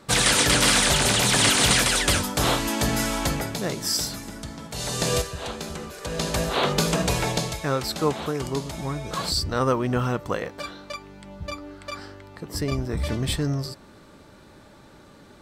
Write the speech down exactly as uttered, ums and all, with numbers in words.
Nice. Now let's go play a little bit more of this, now that we know how to play it. Cutscenes, extra missions.